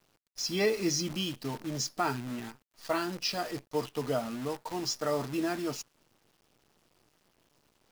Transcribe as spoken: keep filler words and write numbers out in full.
Si è esibito in Spagna, Francia e Portogallo con straordinario successo.